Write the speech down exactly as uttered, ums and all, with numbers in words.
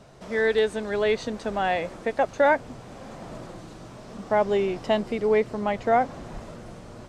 Here it is in relation to my pickup truck. I'm probably ten feet away from my truck.